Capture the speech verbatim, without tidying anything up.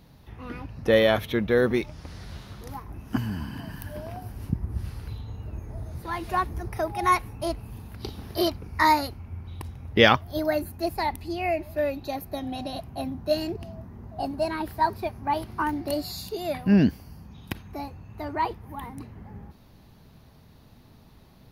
Day after Derby. So I dropped the coconut. It, it, uh, yeah. It was disappeared for just a minute, and then, and then I felt it right on this shoe. Mm. The, the right one.